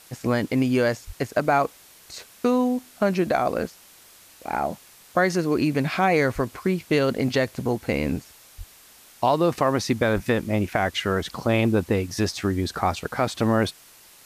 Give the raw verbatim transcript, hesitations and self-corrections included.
insulin in the U S is about two hundred dollars. Wow. Prices were even higher for pre-filled injectable pens. Although pharmacy benefit manufacturers claim that they exist to reduce costs for customers,